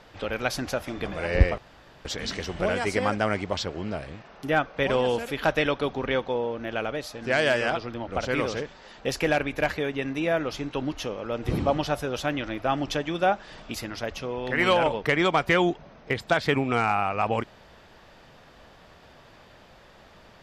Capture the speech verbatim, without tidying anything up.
Es la sensación que Hombre, me da. Pues es que es un penalti que manda a un equipo a segunda, ¿eh? Ya, pero fíjate lo que ocurrió con el Alavés en ya, ya, ya. los últimos lo partidos. Sé, lo sé. Es que el arbitraje hoy en día, lo siento mucho, lo anticipamos hace dos años, necesitaba mucha ayuda y se nos ha hecho querido, muy largo. Querido Mateu, estás en una labor